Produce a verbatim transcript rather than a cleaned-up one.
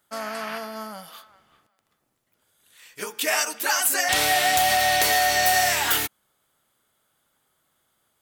Eu quero trazer